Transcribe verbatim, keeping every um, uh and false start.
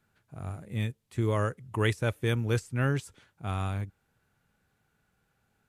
uh, in, to our Grace F M listeners. Uh,